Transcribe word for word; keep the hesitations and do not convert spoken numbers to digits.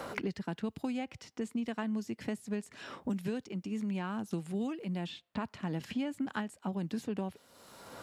Literaturprojekt des Niederrhein-Musikfestivals und wird in diesem Jahr sowohl in der Stadthalle Viersen als auch in Düsseldorf